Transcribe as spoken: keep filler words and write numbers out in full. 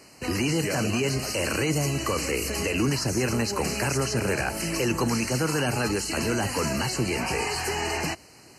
Líder también Herrera en COPE, de lunes a viernes con Carlos Herrera, el comunicador de la radio española con más oyentes.